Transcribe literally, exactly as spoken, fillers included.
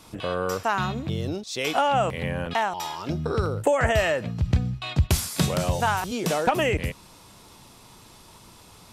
her thumb in shape of and L on her forehead. Well, the year coming.